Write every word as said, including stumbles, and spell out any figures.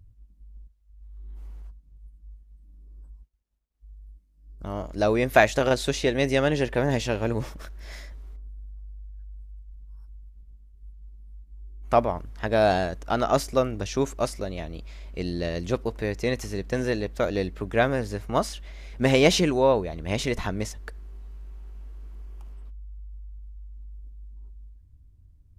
اه، لو ينفع يشتغل سوشيال ميديا مانجر كمان هيشغلوه. طبعا حاجة. انا اصلا بشوف اصلا يعني الجوب opportunities اللي بتنزل اللي بتوع للبروجرامرز في مصر ما هياش الواو، يعني ما هياش اللي تحمسك.